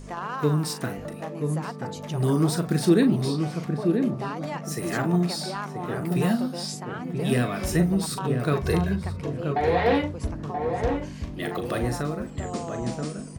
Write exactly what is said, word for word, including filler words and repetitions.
constante, constante. No nos apresuremos, no nos apresuremos. Seamos confiados y avancemos con cautela. ¿Me acompañas ahora? ¿Me acompañas ahora?